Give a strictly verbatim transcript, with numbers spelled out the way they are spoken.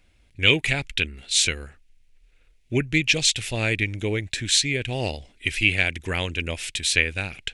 No captain, sir, would be justified in going to sea at all if he had ground enough to say that.